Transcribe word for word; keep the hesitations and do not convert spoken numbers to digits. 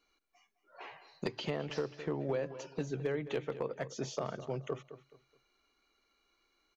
The canter pirouette is a very difficult exercise when performed.